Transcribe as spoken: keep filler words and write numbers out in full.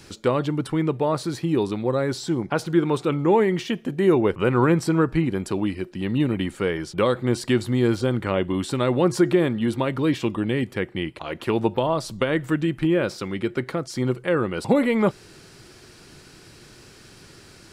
Just dodging between the boss's heels and what I assume has to be the most annoying shit to deal with, then rinse and repeat until we hit the immunity phase. Darkness gives me a Zenkai boost, and I once again use my glacial grenade technique. I kill the boss, bag for D P S, and we get the cutscene of Aramis hoiking the